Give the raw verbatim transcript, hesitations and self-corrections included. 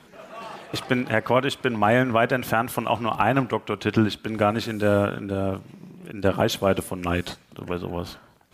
Ich bin, Herr Korte, ich bin meilenweit entfernt von auch nur einem Doktortitel. Ich bin gar nicht in der, in der, in der Reichweite von Neid bei sowas.